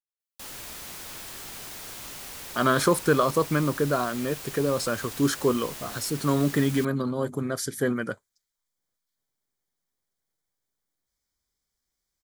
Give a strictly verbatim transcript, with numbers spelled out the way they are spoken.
انا شفت لقطات منه كده على النت كده، بس انا شفتوش كله، فحسيت انه ممكن يجي منه ان هو يكون نفس الفيلم ده.